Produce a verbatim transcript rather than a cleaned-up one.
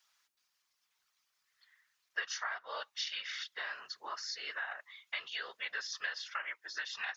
The tribal chieftains will see that, and you will be dismissed from your position as